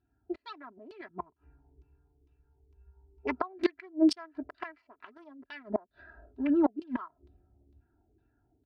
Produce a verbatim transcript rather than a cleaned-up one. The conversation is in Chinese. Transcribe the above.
你上面没人吗？我当时真的像是看傻子一样看着他，我说你有病吧？